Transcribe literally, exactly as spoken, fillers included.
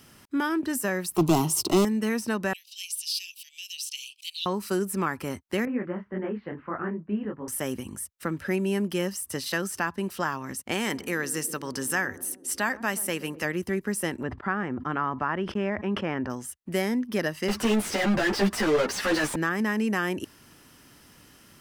Mom deserves the best, and there's no better place to shop for Mother's Day than Whole Foods Market. They're your destination for unbeatable savings, from premium gifts to show-stopping flowers and irresistible desserts. Start by saving thirty-three percent with Prime on all body care and candles. Then get a fifteen-stem bunch of tulips for just nine ninety-nine.